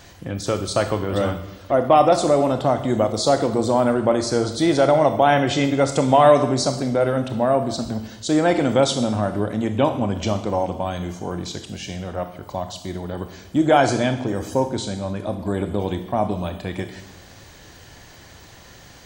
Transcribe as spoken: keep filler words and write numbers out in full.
And so the cycle goes right. on. All right, Bob, that's what I want to talk to you about. The cycle goes on. Everybody says, geez, I don't want to buy a machine because tomorrow there'll be something better and tomorrow will be something. So you make an investment in hardware and you don't want to junk it all to buy a new four eighty-six machine or to up your clock speed or whatever. You guys at Amclea are focusing on the upgradability problem, I take it.